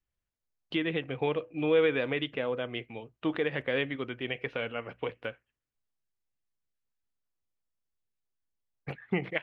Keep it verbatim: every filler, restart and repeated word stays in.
¿Quién es el mejor nueve de América ahora mismo? Tú que eres académico te tienes que saber la respuesta.